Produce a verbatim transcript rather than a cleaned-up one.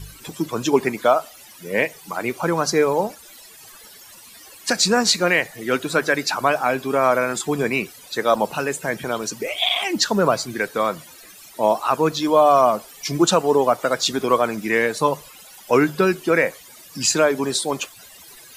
툭툭 던지고 올 테니까 네, 많이 활용하세요. 자, 지난 시간에 열두 살짜리 자말 알두라라는 소년이 제가 뭐 팔레스타인 편하면서 맨 처음에 말씀드렸던 어, 아버지와 중고차 보러 갔다가 집에 돌아가는 길에서 얼떨결에 이스라엘군이 쏜